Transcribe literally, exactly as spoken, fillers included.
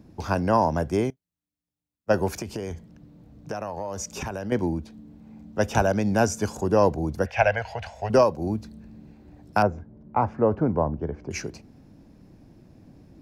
یوحنا آمده و گفته که در آغاز کلمه بود و کلمه نزد خدا بود و کلمه خود خدا بود، از افلاطون وام گرفته شدیم.